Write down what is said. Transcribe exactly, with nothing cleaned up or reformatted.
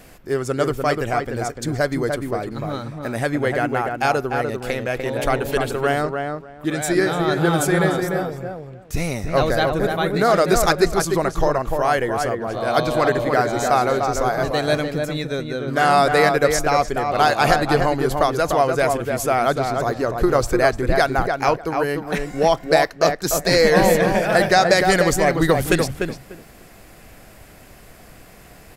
There was another fight that happened as two heavyweights were fighting, uh-huh. and the heavyweight got knocked out of the ring and came back in and tried to finish the round. You didn't see it? You haven't seen it? Damn. That was after the fight? No, no. This I think this was on a card on Friday or something like that. I just wondered if you guys decided. I was just like, did they let him continue the? No, they ended up stopping it. But I had to give homie his props. That's why I was asking if he signed. I just was like, yo, kudos to that dude. He got knocked out the ring, walked back up the stairs, and got back in and was like, we gonna finish.